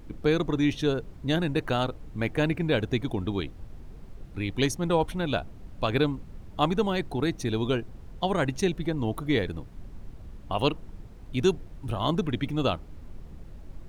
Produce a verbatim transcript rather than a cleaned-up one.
Repair പ്രതീക്ഷിച്ച് ഞാൻ എന്റെ കാർ മെക്കാനിക്കിന്റെ അടുത്തേക്ക് കൊണ്ടുപോയി. റീപ്ലേസ്മെന്റ് ഓപ്ഷനല്ല, പകരം അമിതമായ കുറെ ചെലവുകൾ അവർ അടിച്ചേൽപ്പിക്കാൻ നോക്കുകയായിരുന്നു. അവർ ഇത് ഭ്രാന്ത് പിടിപ്പിക്കുന്നതാണ്.